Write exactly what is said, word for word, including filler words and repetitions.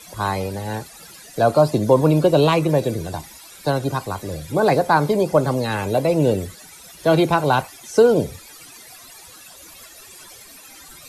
ไทยนะฮะแล้วก็สินบนพวกนี้ก็จะไล่ขึ้นไปจนถึงระดับเจ้าหน้าที่ภาครัฐเลยเมื่อไหร่ก็ตามที่มีคนทำงานแล้วได้เงินเจ้าหน้าที่ภาครัฐซึ่ง